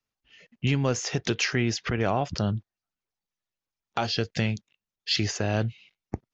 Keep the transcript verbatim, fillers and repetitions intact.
You must hit the trees pretty often, I should think, she said.